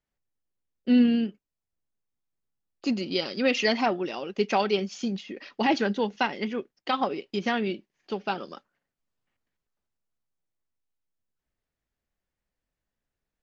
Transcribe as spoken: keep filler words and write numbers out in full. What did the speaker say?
嗯，自己腌，因为实在太无聊了，得找点兴趣。我还喜欢做饭，那就刚好也也相当于做饭了嘛。